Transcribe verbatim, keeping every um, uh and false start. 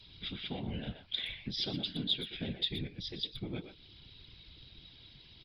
of a formula is sometimes referred to as its probability.